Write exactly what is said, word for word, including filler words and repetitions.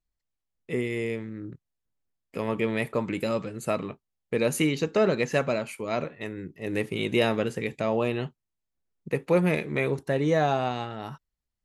Em, Como que me es complicado pensarlo. Pero sí, yo todo lo que sea para ayudar, en, en definitiva me parece que está bueno. Después me, me gustaría.